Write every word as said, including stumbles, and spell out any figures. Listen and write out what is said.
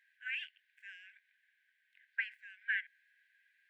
เฮ้ยเฟิร์มไปฟ้องมัน